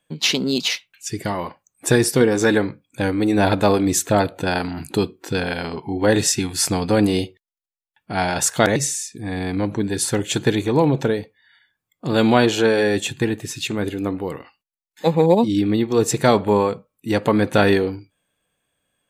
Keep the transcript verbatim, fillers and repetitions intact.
чи ніч. Цікаво. Ця історія з Елем мені нагадала мій старт тут у Вельсі, в Сноудоні. Скарейс, мабуть, десь сорок чотири кілометри, але майже чотири тисячі метрів набору. Ого. І мені було цікаво, бо я пам'ятаю,